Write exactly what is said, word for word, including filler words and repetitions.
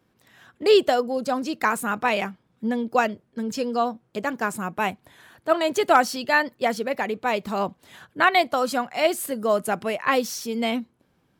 立德牛种子加三摆啊，两罐两千五会当加三摆。当然，这段时间也是要甲你拜托，咱的道上 S 五十倍爱心呢，